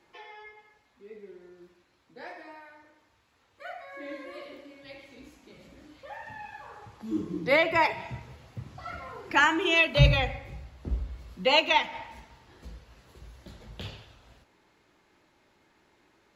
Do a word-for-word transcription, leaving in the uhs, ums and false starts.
Bigger. Bigger. He makes you scared. Digger. Come here, Digger. Digger.